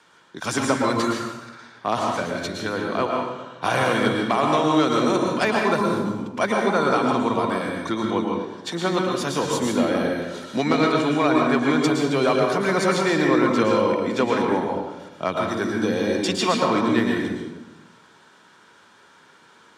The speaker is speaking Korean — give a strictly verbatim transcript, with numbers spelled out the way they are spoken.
가슴이 딱 보면 아, 나 지금 제가 아유, 마흔 넘으면은 빨리 먹고 다니는, 빨리 먹고 다니는 아무도 모르고 안 해. 그리고 뭐, 창피한 것도 사실 없습니다. 예. 몸매가 더 좋은 건 아닌데, 우연찮게 저 앞에 카메라가 설치되어 있는 거를 저 잊어버리고, 아, 그렇게 됐는데, 찌찌봤다고 이런 얘기.